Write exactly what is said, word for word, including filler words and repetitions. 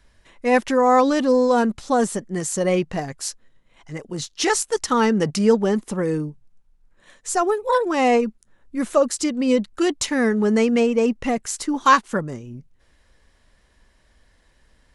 after our little unpleasantness at Apex, and it was just the time the deal went through. So in one way, your folks did me a good turn when they made Apex too hot for me.